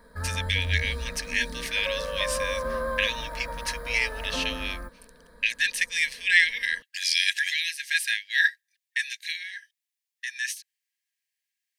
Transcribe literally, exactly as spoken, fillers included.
It's about like I want to amplify those voices, and I want people to be able to show up authentically of who they are. So regardless if it's at work, in the car, in this